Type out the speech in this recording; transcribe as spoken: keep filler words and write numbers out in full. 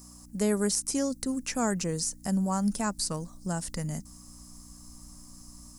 There were still two charges and one capsule left in it.